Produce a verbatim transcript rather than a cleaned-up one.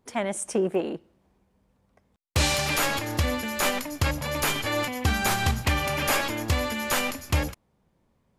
Tennis T V.